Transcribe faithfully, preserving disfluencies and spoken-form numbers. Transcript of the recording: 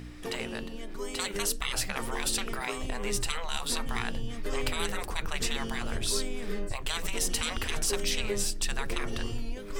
David, take this basket of roasted grain and these ten loaves of bread, and carry them quickly to your brothers, and give these ten cuts of cheese to their captain.